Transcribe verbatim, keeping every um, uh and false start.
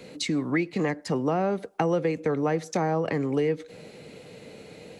to reconnect to love, elevate their lifestyle, and live